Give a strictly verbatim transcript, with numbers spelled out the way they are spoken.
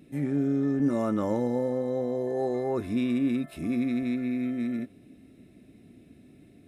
ゆなのひき